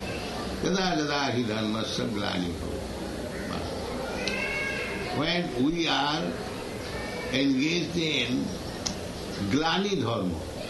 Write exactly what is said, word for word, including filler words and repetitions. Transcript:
यदा यदा हि धर्मस्य ग्लानिर्भवति. When we are engaged in glani dharma,